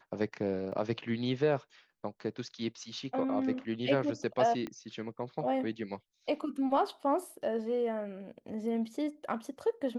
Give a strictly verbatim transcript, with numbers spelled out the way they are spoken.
avec, euh, avec l'univers. Donc, euh, tout ce qui est psychique avec Hum, l'univers, je ne écoute, sais pas euh, si, si tu me comprends. ouais. Oui, dis-moi. Écoute, moi, je pense, euh, j'ai euh, j'ai un petit, un petit truc que je